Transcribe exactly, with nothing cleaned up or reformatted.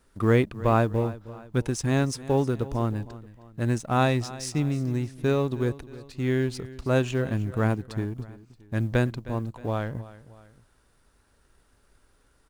great Bible, with his hands folded upon it, and his eyes seemingly filled with tears of pleasure and gratitude, and bent upon the choir.